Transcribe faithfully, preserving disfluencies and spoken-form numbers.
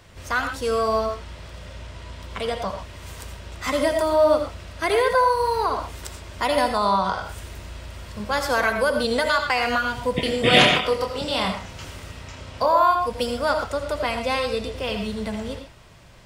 Thank you. ありがとう。ありがとう。ありがとう。ありがとう. Sumpah suara gue bindeng apa emang kuping gue yang ketutup ini ya? Oh, kuping gue ketutup anjay, jadi kayak bindeng gitu.